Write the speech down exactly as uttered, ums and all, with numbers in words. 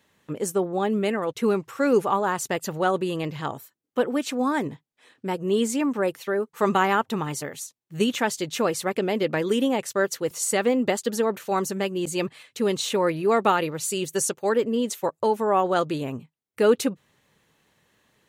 is the one mineral to improve all aspects of well-being and health. But which one? Magnesium Breakthrough from Bioptimizers, the trusted choice recommended by leading experts with seven best-absorbed forms of magnesium to ensure your body receives the support it needs for overall well-being. Go to